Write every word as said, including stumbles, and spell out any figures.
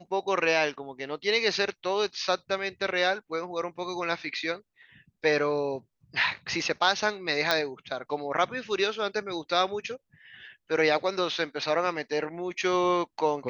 un poco real, como que no tiene que ser todo exactamente real, pueden jugar un poco con la ficción, pero si se pasan me deja de gustar. Como Rápido y Furioso antes me gustaba mucho, pero ya cuando se empezaron a meter mucho con